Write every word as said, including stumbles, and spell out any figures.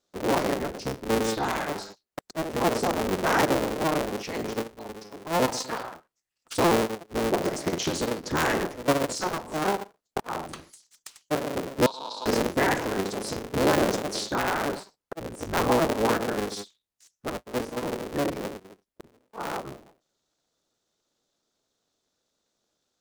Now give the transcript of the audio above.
warrior to blue skies, and brought someone who died in the war and changed the code to gold sky. So what the pictures of the time, if you go to some of that, um, is in factories with some borders with stars, with a number of workers, but with little video. Um,